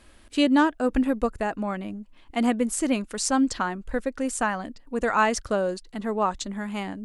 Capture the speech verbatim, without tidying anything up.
She had not opened her book that morning, and had been sitting for some time perfectly silent, with her eyes closed and her watch in her hand.